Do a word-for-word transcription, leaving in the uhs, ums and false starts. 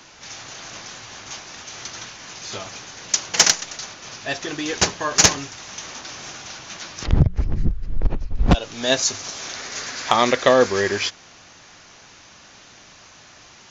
So, that's going to be it for part one. Got a mess of Honda carburetors.